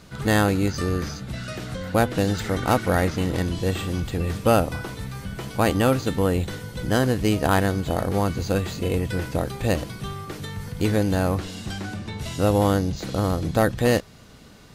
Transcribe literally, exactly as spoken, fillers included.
now uses weapons from Uprising in addition to his bow. Quite noticeably, none of these items are ones associated with Dark Pit, even though the ones, um, Dark Pit